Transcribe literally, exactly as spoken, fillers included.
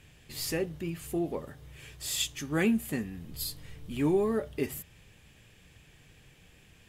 said before, strengthens your